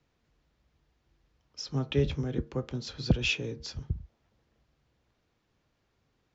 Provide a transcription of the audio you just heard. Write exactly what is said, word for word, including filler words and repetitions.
смотреть мэри поппинс возвращается